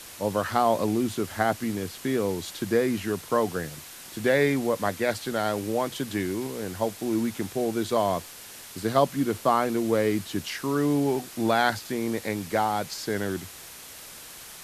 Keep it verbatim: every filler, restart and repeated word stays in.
over how elusive happiness feels, today's your program. Today, what my guest and I want to do, and hopefully we can pull this off, is to help you to find a way to true, lasting, and God-centered